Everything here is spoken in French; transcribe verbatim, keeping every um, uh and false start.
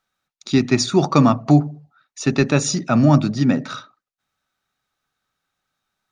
qui était sourd comme un pot, s'était assis à moins de dix mètres.